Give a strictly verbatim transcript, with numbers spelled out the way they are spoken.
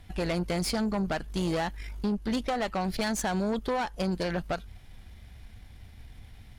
que la intención compartida implica la confianza mutua entre los participantes